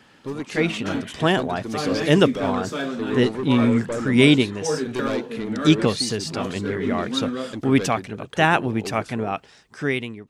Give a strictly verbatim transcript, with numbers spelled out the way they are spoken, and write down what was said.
Concentration of the plant life that goes in the pond, that you're creating this ecosystem in your yard. So we'll be talking about that. We'll be talking about creating your